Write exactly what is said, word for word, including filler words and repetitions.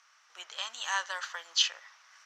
with any other furniture.